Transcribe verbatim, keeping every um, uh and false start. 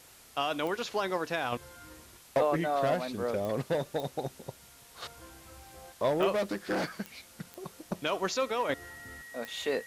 Uh, no, we're just flying over town. Oh, oh he no, crashed in town. Oh, we're oh. about to crash. No, we're still going. Oh shit.